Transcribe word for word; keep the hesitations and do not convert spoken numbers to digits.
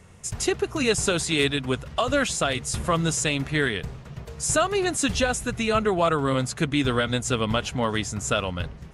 It's typically associated with other sites from the same period. Some even suggest that the underwater ruins could be the remnants of a much more recent settlement.